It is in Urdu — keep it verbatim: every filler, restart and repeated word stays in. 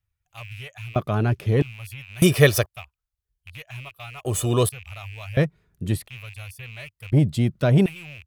اب یہ احمقانہ کھیل مزید نہیں کھیل سکتا۔ یہ احمقانہ اصولوں سے بھرا ہوا ہے جس کی وجہ سے میں کبھی جیتتا ہی نہیں ہوں۔